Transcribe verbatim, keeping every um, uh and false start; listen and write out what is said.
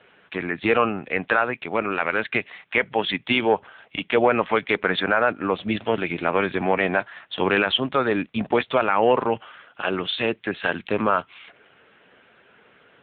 que les dieron entrada y que bueno, la verdad es que qué positivo y qué bueno fue que presionaran los mismos legisladores de Morena sobre el asunto del impuesto al ahorro, a los C E T E S, al tema